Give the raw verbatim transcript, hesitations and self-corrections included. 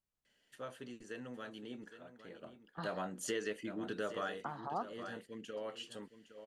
war für die Sendung, waren die Nebencharaktere. Da waren sehr, sehr viele gute dabei. Die Eltern von George zum